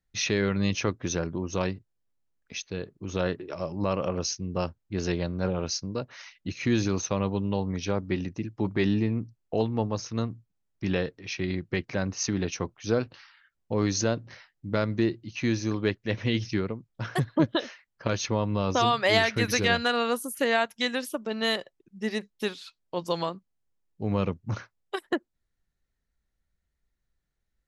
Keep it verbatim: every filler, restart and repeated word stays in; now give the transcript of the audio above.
Şey örneği çok güzeldi. Uzay işte uzaylar arasında, gezegenler arasında iki yüz yıl sonra bunun olmayacağı belli değil. Bu bellinin olmamasının bile şeyi beklentisi bile çok güzel. O yüzden ben bir iki yüz yıl beklemeye gidiyorum. Kaçmam lazım. Tamam, eğer Görüşmek üzere. gezegenler arası seyahat gelirse beni dirilttir o zaman. Umarım.